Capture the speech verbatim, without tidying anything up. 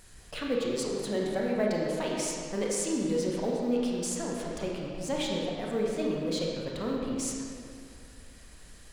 Cabbages all turned very red in the face, and it seemed as if Old Nick himself had taken possession of everything in the shape of a timepiece.